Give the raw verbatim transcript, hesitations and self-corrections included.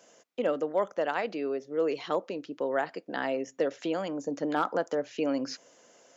you know, the work that I do is really helping people recognize their feelings and to not let their feelings